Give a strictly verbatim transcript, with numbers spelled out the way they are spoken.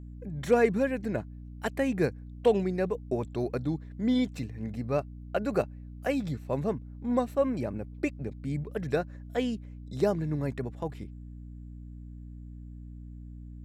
ꯗ꯭ꯔꯥꯏꯚꯔ ꯑꯗꯨꯅ ꯑꯇꯩꯒ ꯇꯣꯡꯃꯤꯟꯅꯕ ꯑꯣꯇꯣ ꯑꯗꯨ ꯃꯤ ꯆꯤꯜꯍꯟꯈꯤꯕ ꯑꯗꯨꯒ ꯑꯩꯒꯤ ꯐꯝꯐꯝ ꯃꯐꯝ ꯌꯥꯝꯅ ꯄꯤꯛꯅ ꯄꯤꯕ ꯑꯗꯨꯗ ꯑꯩ ꯌꯥꯝꯅ ꯅꯨꯡꯉꯥꯏꯇꯕ ꯐꯥꯎꯈꯤ꯫